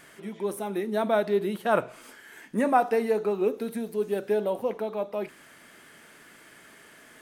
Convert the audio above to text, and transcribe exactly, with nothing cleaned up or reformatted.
You go something, Yamba did here. Yamate go to the Local Kaka.